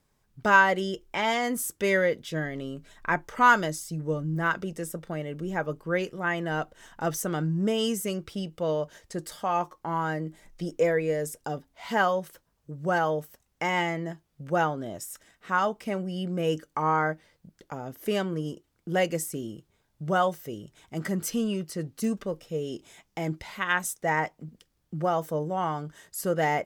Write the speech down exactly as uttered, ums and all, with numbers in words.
body, and spirit journey. I promise you will not be disappointed. We have a great lineup of some amazing people to talk on the areas of health, wealth, and wellness. How can we make our uh, family legacy wealthy and continue to duplicate and pass that wealth along so that